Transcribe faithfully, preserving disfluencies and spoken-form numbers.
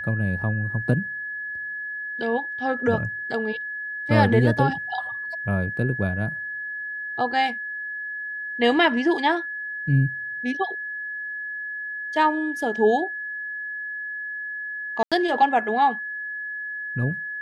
Câu này không không tính. Đúng, thôi được, Rồi, đồng ý. Thế là rồi bây đến giờ lượt tới tôi. rồi tới lượt bà đó. Ok, nếu mà ví dụ nhá, Ừ. ví dụ trong sở thú có rất nhiều con vật đúng không? Đúng.